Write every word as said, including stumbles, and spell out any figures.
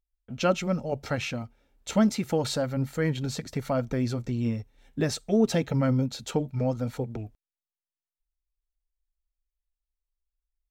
judgment or pressure twenty-four seven, three hundred sixty-five days of the year. Let's all take a moment to talk more than football.